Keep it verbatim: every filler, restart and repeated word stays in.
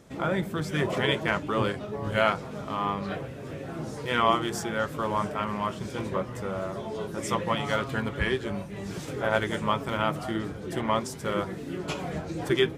I think first day of training camp, really. Yeah. Um, you know, obviously there for a long time in Washington, but uh, at some point you got to turn the page, and I had a good month and a half, two two months to to get